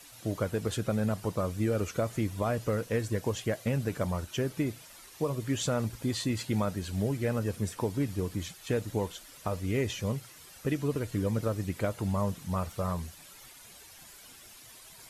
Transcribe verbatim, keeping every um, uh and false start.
που κατέπεσε ήταν ένα από τα δύο αεροσκάφη Viper ες διακόσια έντεκα Marchetti που αναδοποιούσαν πτήση σχηματισμού για ένα διαφημιστικό βίντεο της Jetworks Aviation περίπου δώδεκα χιλιόμετρα δυτικά του Mount Martha.